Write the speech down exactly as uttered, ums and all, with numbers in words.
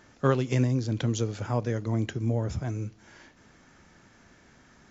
early innings in terms of how they are going to morph and